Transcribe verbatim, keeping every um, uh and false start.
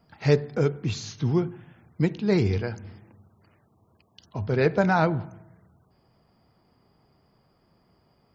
hat etwas zu tun mit Lehren. Aber eben auch